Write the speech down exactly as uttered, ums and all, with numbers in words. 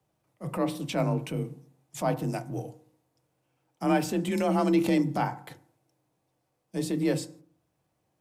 across the channel to fight in that war. And I said, do you know how many came back? They said, yes,